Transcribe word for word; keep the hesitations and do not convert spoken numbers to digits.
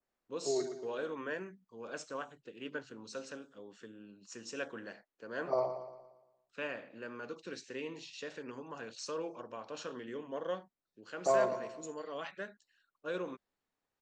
بص، قول. هو ايرون مان هو اذكى واحد تقريبا في المسلسل او في السلسله كلها، تمام. اه. فلما دكتور سترينج شاف ان هم هيخسروا أربعتاشر مليون مره وخمسه اه. وهيفوزوا مره واحده، ايرون